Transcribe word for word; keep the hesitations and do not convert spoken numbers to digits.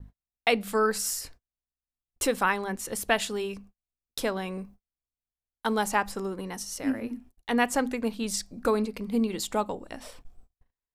adverse to violence, especially killing, unless absolutely necessary. Mm-hmm. And that's something that he's going to continue to struggle with.